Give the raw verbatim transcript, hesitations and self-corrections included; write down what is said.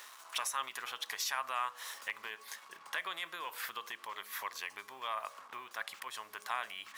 czasami troszeczkę siada, jakby tego nie było do tej pory w Fordzie, jakby była, był taki poziom detali